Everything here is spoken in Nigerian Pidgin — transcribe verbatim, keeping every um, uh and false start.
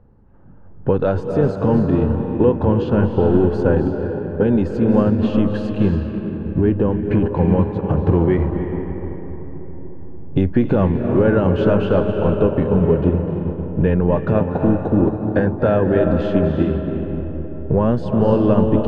But as things come dey, luck come shine for wolf side when he see one sheep skin wey don peel comot and throway. He pick am, wear am sharp sharp on top him own body, then waka cool cool enter where the sheep dey. One small lamb pikin